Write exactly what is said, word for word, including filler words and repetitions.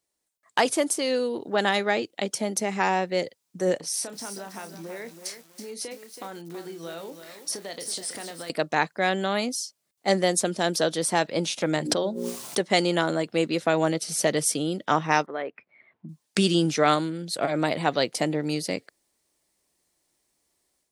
I tend to, when I write, I tend to have it, the sometimes I'll have lyric music on really low so that it's just kind of like a background noise. And then sometimes I'll just have instrumental, depending on like maybe if I wanted to set a scene, I'll have like beating drums, or I might have like tender music.